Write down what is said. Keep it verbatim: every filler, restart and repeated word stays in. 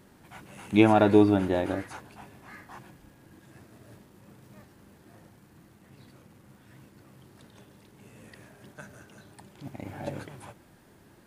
ये हमारा दोस्त बन जाएगा।